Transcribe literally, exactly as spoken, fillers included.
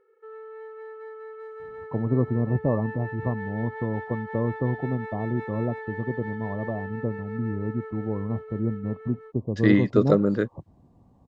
cómo se cocina en restaurantes así famosos, con todos estos documentales y todo el acceso que tenemos ahora para ver en internet, un video de YouTube o una serie en Netflix que sea sobre Sí, cocina. totalmente.